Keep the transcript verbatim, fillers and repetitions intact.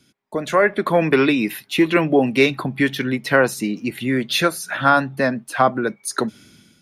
Contrary to common belief, children won't gain computer literacy if you just hand them tablets completely.